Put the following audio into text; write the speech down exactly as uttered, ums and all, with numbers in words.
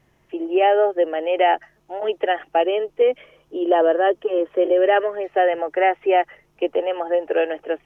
filiados de manera muy transparente, y la verdad que celebramos esa democracia que tenemos dentro de nuestro